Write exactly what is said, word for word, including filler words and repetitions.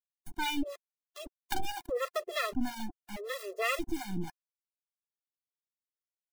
കുഴപ്പത്തിലാകുമെന്ന് ഞങ്ങൾ വിചാരിച്ചതാണ്.